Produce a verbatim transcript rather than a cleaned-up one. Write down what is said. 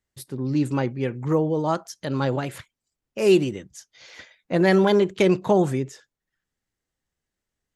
to leave my beard grow a lot, and my wife hated it. And then when it came COVID,